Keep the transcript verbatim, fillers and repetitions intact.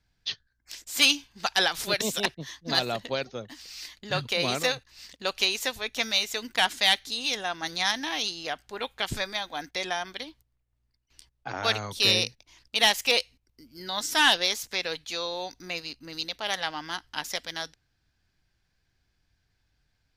Sí, a la fuerza. A la fuerza. Lo que Bueno, hice, lo que hice fue que me hice un café aquí en la mañana y a puro café me aguanté el hambre. ah, ok. Porque, mira, es que no sabes, pero yo me, vi- me vine para la mamá hace apenas